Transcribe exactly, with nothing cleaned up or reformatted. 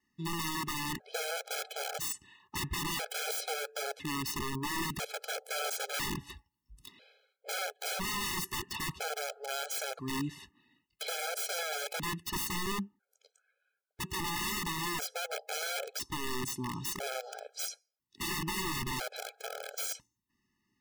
I through some really difficult things in life. I realize that talking about loss and grief can also negative to some, but the reality is that we all experience loss in our lives, and it really has an impact on us.